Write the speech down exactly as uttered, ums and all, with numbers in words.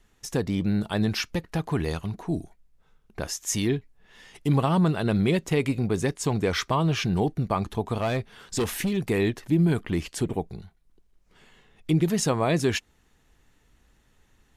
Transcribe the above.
Mister Dieben einen spektakulären Coup. Das Ziel? Im Rahmen einer mehrtägigen Besetzung der spanischen Notenbankdruckerei so viel Geld wie möglich zu drucken. In gewisser Weise